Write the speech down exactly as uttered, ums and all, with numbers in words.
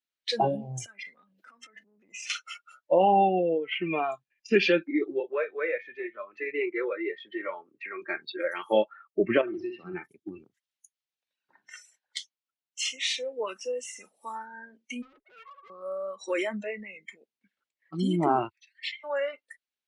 这能算什么、哦、comfortable movies？ 哦，是吗？确实，我我我也是这种，这个电影给我的也是这种这种感觉。然后我不知道你最喜欢哪一部呢？其实我最喜欢第一部和火焰杯那一部。第一部我觉得是因为